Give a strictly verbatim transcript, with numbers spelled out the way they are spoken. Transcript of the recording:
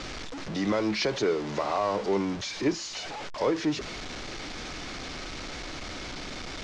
Die Manschette war und ist häufig